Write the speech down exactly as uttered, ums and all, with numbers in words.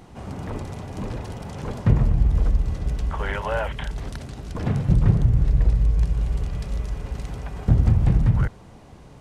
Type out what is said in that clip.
Clear left.